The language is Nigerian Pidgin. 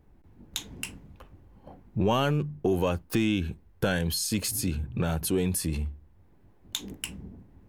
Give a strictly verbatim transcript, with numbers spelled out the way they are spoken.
one over three times sixty na twenty.